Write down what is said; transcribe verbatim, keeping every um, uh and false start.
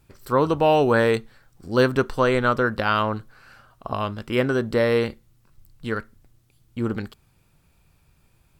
throw the ball away, live to play another down. Um, at the end of the day, you're you would have been